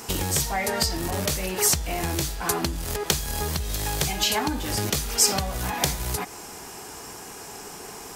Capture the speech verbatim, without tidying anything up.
inspires and motivates and um, and challenges me. So I